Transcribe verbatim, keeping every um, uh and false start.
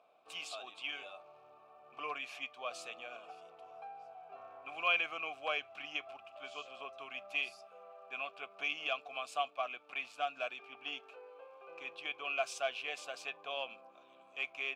Fils au Dieu, glorifie-toi Seigneur. Nous voulons élever nos voix et prier pour toutes les autres autorités de notre pays, en commençant par le président de la République. Que Dieu donne la sagesse à cet homme et que